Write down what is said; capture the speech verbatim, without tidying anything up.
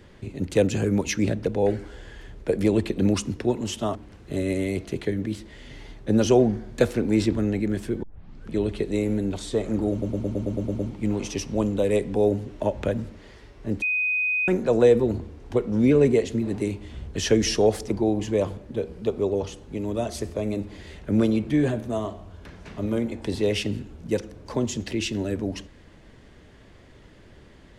in terms of how much we had the ball. But if you look at the most important start uh, to Cowdenbeath, and there's all different ways of winning a game of football. You look at them and their second goal, you know, it's just one direct ball up in. And I think the level, what really gets me today is how soft the goals were that, that we lost. You know, that's the thing. And, and when you do have that amount of possession, your concentration levels